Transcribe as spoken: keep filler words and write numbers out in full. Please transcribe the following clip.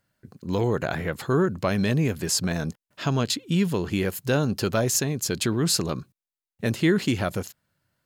Lord, I have heard by many of this man how much evil he hath done to thy saints at Jerusalem. And here he hath